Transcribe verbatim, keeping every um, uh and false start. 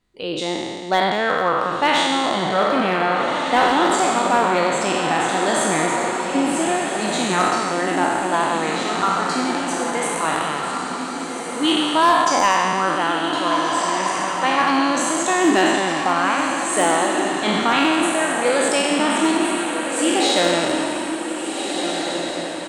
agent, lender, or professional in Broken Arrow that wants to help our real estate investor listeners, consider reaching out to learn about collaboration opportunities with this podcast. We'd love to add more value to our listeners by having you assist our investors buy, sell, and finance their real estate investments. See the show notes.